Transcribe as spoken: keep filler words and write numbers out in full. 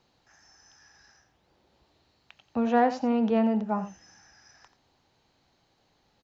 ужасные гены два